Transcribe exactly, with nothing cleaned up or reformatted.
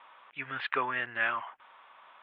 You must go in now.